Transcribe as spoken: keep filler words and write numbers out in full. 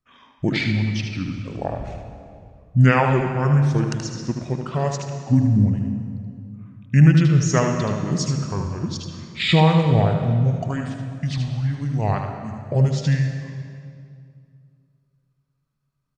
what she wanted to do with her life. Now her primary focus is the podcast Good Morning. Imogen and Sally Douglas, her co-host, shine a light on what grief is really like with honesty,